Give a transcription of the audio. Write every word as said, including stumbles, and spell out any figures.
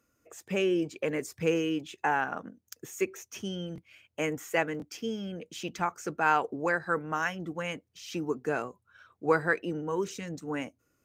page, and it's page um, sixteen and seventeen, she talks about where her mind went, she would go. Where her emotions went,